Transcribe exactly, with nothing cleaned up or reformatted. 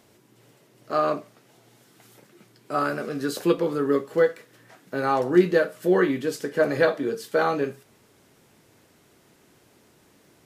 Uh, uh, and I'm going to just flip over there real quick, and I'll read that for you just to kind of help you. It's found in